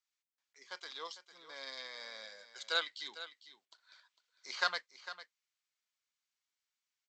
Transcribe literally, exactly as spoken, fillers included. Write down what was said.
Είχα τελειώσει την ε, Δευτέρα Λυκείου. Είχαμε, είχαμε